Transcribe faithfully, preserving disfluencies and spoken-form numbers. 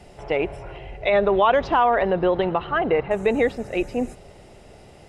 States, and the water tower and the building behind it have been here since eighteen